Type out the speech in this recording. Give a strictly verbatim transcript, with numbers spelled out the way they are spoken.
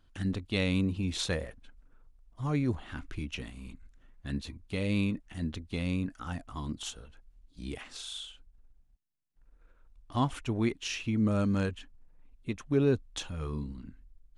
And again he said, "Are you happy, Jane?" And again and again I answered, "Yes." After which he murmured, "It will atone.